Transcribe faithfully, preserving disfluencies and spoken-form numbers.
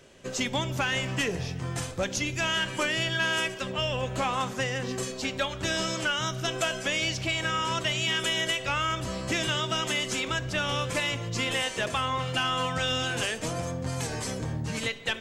She won't find dish, but she got way like the old crawfish. She don't do nothing but face cane all day. I mean, it comes to love her when she much okay. She let the bone down run. She let the